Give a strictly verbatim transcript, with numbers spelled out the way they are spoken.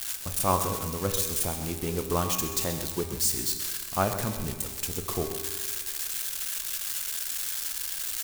My father and the rest of the family being obliged to attend as witnesses, I accompanied them to the court.